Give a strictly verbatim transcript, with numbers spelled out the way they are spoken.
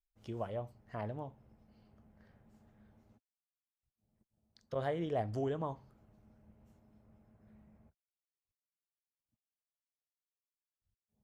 kiểu vậy không? Hài lắm không? Tôi thấy đi làm vui lắm không?